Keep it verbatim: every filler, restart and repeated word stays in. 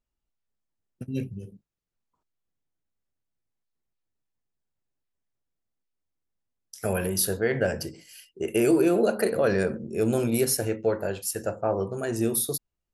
Uhum. Olha, isso é verdade. Eu, eu, acre- olha, eu não li essa reportagem que você está falando, mas eu sou